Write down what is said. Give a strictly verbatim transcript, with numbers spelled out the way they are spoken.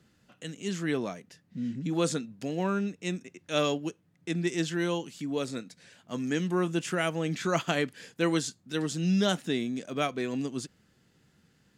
an Israelite. Mm-hmm. He wasn't born in uh, in the Israel. He wasn't a member of the traveling tribe. There was there was nothing about Balaam that was